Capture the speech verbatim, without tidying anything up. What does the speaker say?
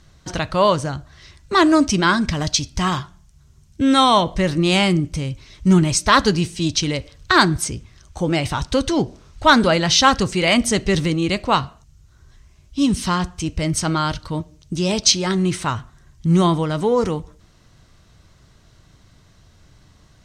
Altra cosa, ma non ti manca la città? No, per niente, non è stato difficile, anzi, come hai fatto tu, quando hai lasciato Firenze per venire qua. Infatti, pensa Marco, dieci anni fa, nuovo lavoro,